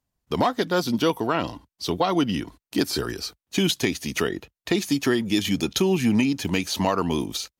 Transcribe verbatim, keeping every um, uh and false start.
The market doesn't joke around, so why would you? Get serious. Choose Tasty Trade. Tasty Trade gives you the tools you need to make smarter moves.